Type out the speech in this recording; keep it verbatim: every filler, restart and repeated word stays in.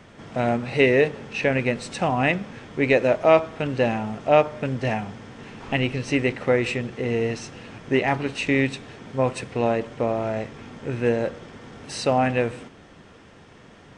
um, here shown against time, we get that up and down, up and down, and you can see the equation is the amplitude multiplied by the sine of